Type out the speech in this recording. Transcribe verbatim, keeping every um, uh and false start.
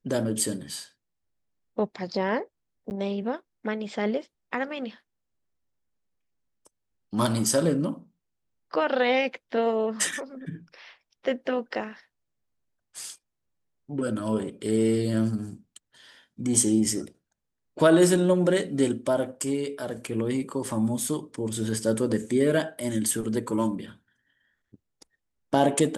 Dame opciones. Popayán, Neiva, Manizales, Armenia. Manizales, ¿no? Correcto. Te toca. Bueno, hoy, eh, dice, dice, ¿cuál es el nombre del parque arqueológico famoso por sus estatuas de piedra en el sur de Colombia? Parque